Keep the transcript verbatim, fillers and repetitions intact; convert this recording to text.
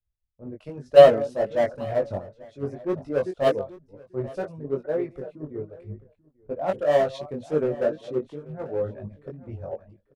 When the king's daughter saw Jack the Hedgehog, she was a good deal startled, for he certainly was very peculiar looking, but after all she considered that she had given her word and it couldn't be helped.